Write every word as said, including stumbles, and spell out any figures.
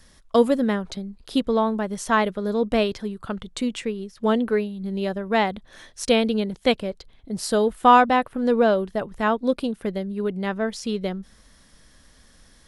Over the mountain, keep along by the side of a little bay till you come to two trees, one green and the other red, standing in a thicket, and so far back from the road that without looking for them you would never see them.